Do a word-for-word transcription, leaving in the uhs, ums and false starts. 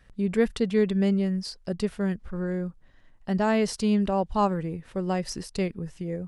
You drifted your dominions, a different Peru, and I esteemed all poverty for life's estate with you.